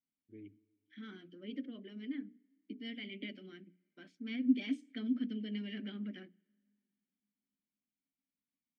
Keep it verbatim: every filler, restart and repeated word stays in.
जी। हाँ, तो वही तो प्रॉब्लम है ना, इतना टैलेंट है तुम्हारे पास। मैं गैस कम खत्म करने वाला काम बता